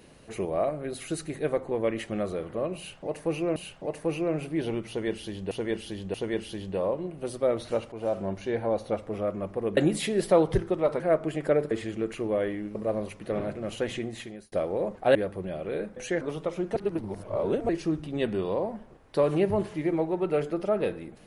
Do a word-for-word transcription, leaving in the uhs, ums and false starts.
czuła, więc wszystkich ewakuowaliśmy na zewnątrz. Otworzyłem, otworzyłem drzwi, żeby przewietrzyć, do, przewietrzyć, do, przewietrzyć dom. Wezwałem straż pożarną, przyjechała straż pożarna, porobiła. Nic się nie stało tylko dlatego, a później karetka się źle czuła i zabrano do szpitala. Na, na szczęście nic się nie stało, ale miała pomiary. Przyjechał, że ta czujka gdyby głowały, tej czujki nie było, to niewątpliwie mogłoby dojść do tragedii.